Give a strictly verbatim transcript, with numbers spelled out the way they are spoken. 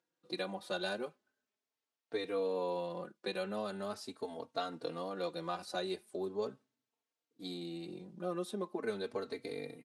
tiramos al aro, pero, pero no, no así como tanto, ¿no? Lo que más hay es fútbol y no, no se me ocurre un deporte que,